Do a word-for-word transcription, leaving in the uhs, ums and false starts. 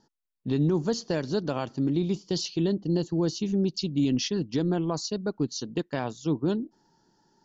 D nnuba-s terza-d ɣer temlilit taseklant n At Wasif mi tt-id-yenced Ǧamal Laseb akked Seddiq Iɛeẓẓugen,